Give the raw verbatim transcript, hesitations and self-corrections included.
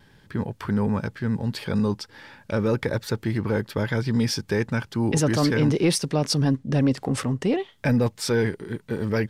Heb je hem opgenomen? Heb je hem ontgrendeld? Uh, welke apps heb je gebruikt? Waar gaat je meeste tijd naartoe? Is dat dan scherm? In de eerste plaats om hen daarmee te confronteren? En dat uh, uh, werkt